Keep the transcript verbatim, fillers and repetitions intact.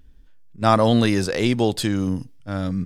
not only is able to um,